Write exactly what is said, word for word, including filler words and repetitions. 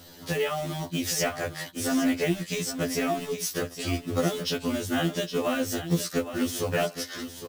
Реално и всякак. За манекенки специални стъпки. Брънче, ако не знаете, това е закуска плюс обяд.